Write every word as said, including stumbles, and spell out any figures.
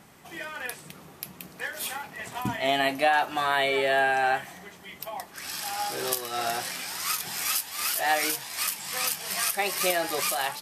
And I got my uh, little uh, battery crank handle flash.